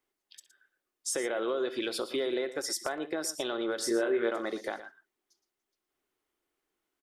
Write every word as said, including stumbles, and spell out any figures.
Se graduó de Filosofía y Letras Hispánicas en la Universidad Iberoamericana.